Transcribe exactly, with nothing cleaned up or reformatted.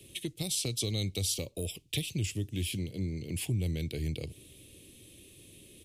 gepasst hat, sondern dass da auch technisch wirklich ein, ein Fundament dahinter war.